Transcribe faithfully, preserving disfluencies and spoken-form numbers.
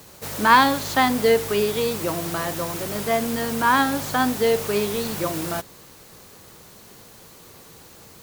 Marchand de Pouirillon, ma blonde Nédenne, marchand de Pouirillon, ma